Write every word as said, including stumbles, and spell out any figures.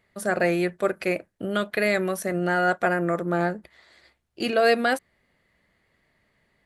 vamos a reír porque no creemos en nada paranormal y lo demás